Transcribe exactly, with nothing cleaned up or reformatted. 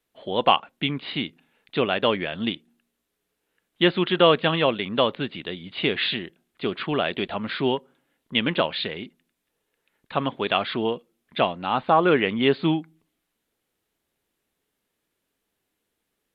火把、兵器就来到园里。耶稣知道将要临到自己的一切事，就出来对他们说：你们找谁？他们回答说：找拿撒勒人耶稣。